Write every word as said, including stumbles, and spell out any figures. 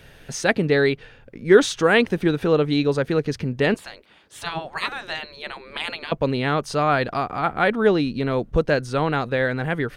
secondary, your strength, if you're the Philadelphia Eagles, I feel like is condensing. So rather than, you know, manning up on the outside, I, I'd really, you know, put that zone out there and then have your